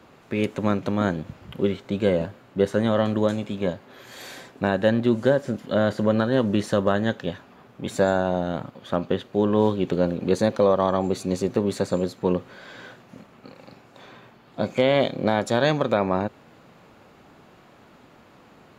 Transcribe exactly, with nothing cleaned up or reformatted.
P teman-teman. Wih, tiga ya. Biasanya orang dua nih tiga. Nah, dan juga uh, sebenarnya bisa banyak ya. Bisa sampai sepuluh gitu kan. Biasanya kalau orang-orang bisnis itu bisa sampai sepuluh. Oke, nah cara yang pertama